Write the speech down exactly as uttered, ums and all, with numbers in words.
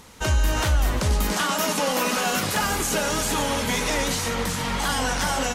Alle wollen tanzen so wie ich. Alle, alle.